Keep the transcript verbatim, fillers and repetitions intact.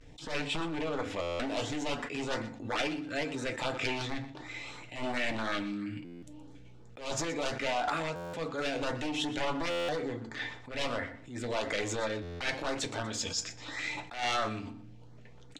So I show him video on the phone, and he's like, he's like white, like, he's like Caucasian, and then, um, what's it, like, uh, oh, what the fuck, that, that Dave Chappelle, right, whatever, he's a white guy, he's a black white supremacist, um,